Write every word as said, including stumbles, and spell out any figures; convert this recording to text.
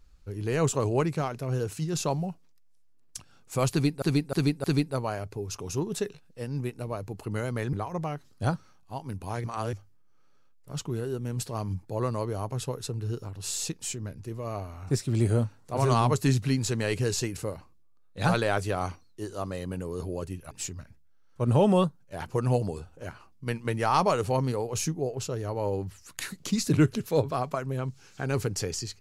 I lærer hos Røg Hurtig Karl, der havde jeg fire sommer. Første vinter, vinter, vinter, vinter var jeg på Skovsø Hotel. Anden vinter var jeg på Primære i Malmø Lauterbach. Ja. Og min brække meget. Der skulle jeg med stramme bollerne op i arbejdshøj, som det hedder. Er du sindssyg, mand? Det var... Det skal vi lige høre. Der var noget arbejdsdisciplin, som jeg ikke havde set før. Ja. Der lærte jeg eddermame med noget hurtigt. Sindssyg, mand. På den hårde måde? Ja, på den hårde måde, ja. Men, men jeg arbejdede for ham i over syv år, så jeg var jo kistelykkelig for at arbejde med ham. Han er jo fantastisk.